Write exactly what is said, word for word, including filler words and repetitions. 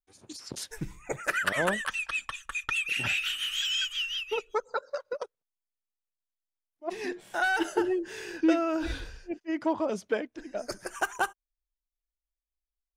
Oh. Die Kocher ist back, Digga.